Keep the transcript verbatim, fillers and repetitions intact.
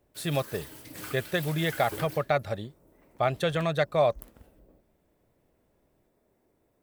C ମତେ କେତେଗୁଡ଼ିଏ କାଠପଟା ଧରି ପାଞ୍ଚଜଣଯାକ